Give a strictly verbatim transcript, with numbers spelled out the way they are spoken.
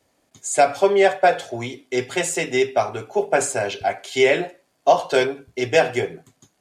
Sa première patrouille est précédée par de courts passages à Kiel, Orten et Bergen.